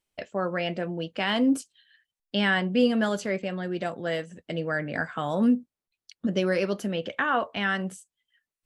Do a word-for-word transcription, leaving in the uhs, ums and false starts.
for a random weekend. And being a military family, we don't live anywhere near home, but they were able to make it out. And